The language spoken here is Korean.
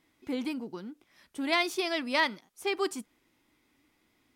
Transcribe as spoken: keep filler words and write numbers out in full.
빌딩국은 조례안 시행을 위한 세부 지